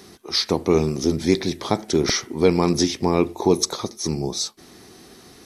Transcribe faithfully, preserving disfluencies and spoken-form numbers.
Stoppeln sind wirklich praktisch, wenn man sich mal kurz kratzen muss.